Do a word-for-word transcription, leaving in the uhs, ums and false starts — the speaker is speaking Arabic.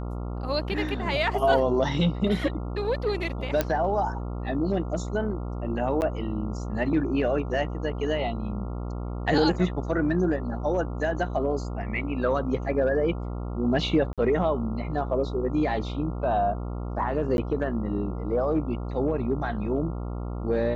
هو كده كده اه هيحصل. والله. نموت ونرتاح. بس هو عموما اصلا اللي هو السيناريو الاي اي ده كده كده يعني، عايز ده اقول لك قرب. مش مفر منه، لان هو ده ده خلاص فاهماني، اللي هو دي حاجه بدات وماشيه في طريقها، وان احنا خلاص اوريدي عايشين في في حاجه زي كده، ان الاي اي بيتطور يوم عن يوم.